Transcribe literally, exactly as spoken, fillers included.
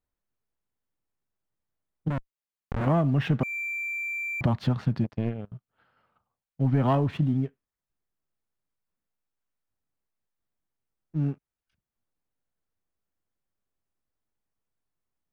Bah, voilà, moi je sais pas, partir cet été, heu, on verra au feeling. Mmh.